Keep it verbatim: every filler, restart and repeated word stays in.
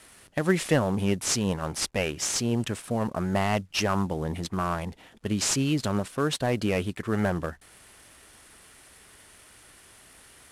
Every film he had seen on space seemed to form a mad jumble in his mind, but he seized on the first idea he could remember.